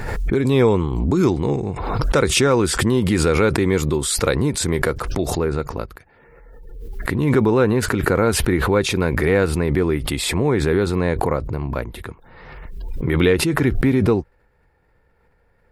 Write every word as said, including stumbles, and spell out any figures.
Вернее, он был, но торчал из книги, зажатой между страницами, как пухлая закладка. Книга была несколько раз перехвачена грязной белой тесьмой, завязанной аккуратным бантиком. Библиотекарь передал